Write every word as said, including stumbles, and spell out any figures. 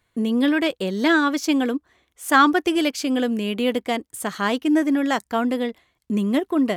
നിങ്ങളുടെ എല്ലാ ആവശ്യങ്ങളും സാമ്പത്തിക ലക്ഷ്യങ്ങളും നേടിയെടുക്കാൻ സഹായിക്കുന്നതിനുള്ള അക്കൗണ്ടുകൾ നിങ്ങൾക്കുണ്ട്.